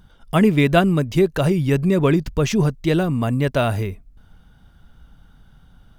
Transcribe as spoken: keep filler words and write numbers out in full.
आणि वेदांमध्ये काही यज्ञबळीत पशुहत्येला मान्यता आहे.